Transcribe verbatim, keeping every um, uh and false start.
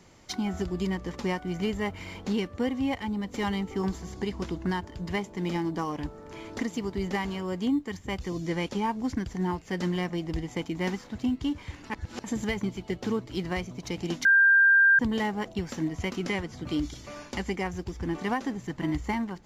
за годината, в която излиза, и е първия анимационен филм с приход от над двеста милиона долара. Красивото издание Аладин търсете от девети август на цена от седем лева и деветдесет и девет стотинки, а с вестниците Труд и двадесет и четири часа осем лева и осемдесет и девет стотинки. А сега в закуска на тревата да се пренесем в